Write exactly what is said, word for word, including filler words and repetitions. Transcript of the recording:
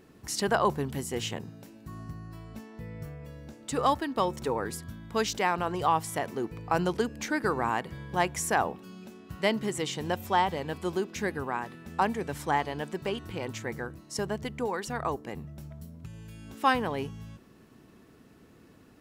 to the open position. To open both doors, push down on the offset loop on the loop trigger rod like so. Then position the flat end of the loop trigger rod under the flat end of the bait pan trigger so that the doors are open. Finally,